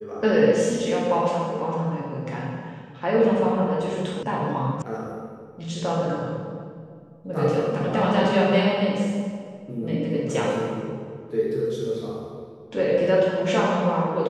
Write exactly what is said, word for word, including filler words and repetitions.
对吧？呃，是只要包上包上那个干。还有一种方法呢，就是涂蛋黄，啊你知道那个吗？那个叫蛋蛋黄酱就叫 mayonnaise，那嗯，那个酱。我知，对，这个吃的少。对，给它涂上的话，如果